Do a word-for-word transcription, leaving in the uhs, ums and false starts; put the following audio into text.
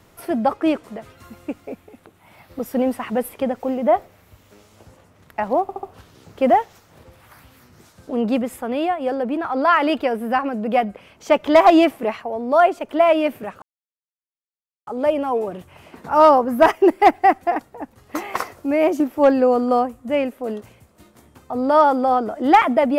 في الدقيق ده. بصوا نمسح بس كده كل ده اهو كده ونجيب الصينيه. يلا بينا. الله عليك يا استاذ احمد بجد، شكلها يفرح والله، شكلها يفرح. الله ينور. اه بالظبط. ماشي فل والله زي الفل. الله الله الله. لا ده